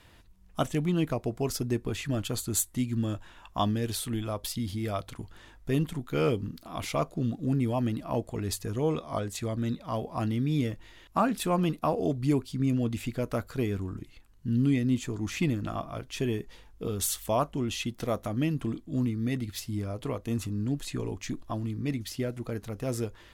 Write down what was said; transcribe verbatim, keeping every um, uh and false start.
Ar trebui noi ca popor să depășim această stigmă a mersului la psihiatru, pentru că, așa cum unii oameni au colesterol, alții oameni au anemie, alți oameni au o biochimie modificată a creierului. Nu e nicio rușine în a cere uh, sfatul și tratamentul unui medic psihiatru, atenție, nu psiholog, ci a unui medic psihiatru care tratează